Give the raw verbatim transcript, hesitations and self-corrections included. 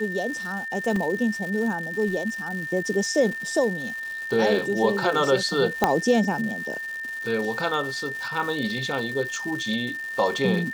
就延长，呃，在某一定程度上能够延长你的这个寿寿命。对，我看到的是保健上面的。对，我看到的是他们已经像一个初级保健